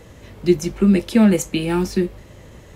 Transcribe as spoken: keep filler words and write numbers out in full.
de diplôme et qui ont l'expérience